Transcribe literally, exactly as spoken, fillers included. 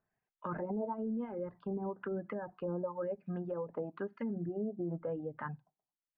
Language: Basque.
Horren eragina ederki neurtu dute arkeologoek mila urte dituzten bi biltegietan.